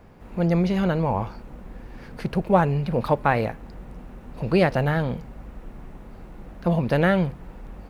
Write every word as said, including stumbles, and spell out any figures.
มันยังไม่ใช่เท่านั้นหมอคือทุกวันที่ผมเข้าไปอ่ะผมก็อยากจะนั่งแต่ผมจะนั่ง